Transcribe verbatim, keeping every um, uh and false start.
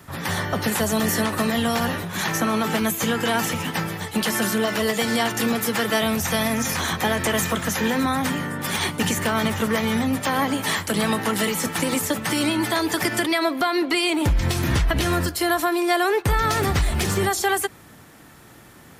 Ho pensato non sono come loro, sono una penna stilografica, inchiostro sulla pelle degli altri, un mezzo per dare un senso alla terra sporca sulle mani di chi scava nei problemi mentali. Torniamo polveri sottili, sottili, intanto che torniamo bambini. Abbiamo tutti una famiglia lontana che ci lascia la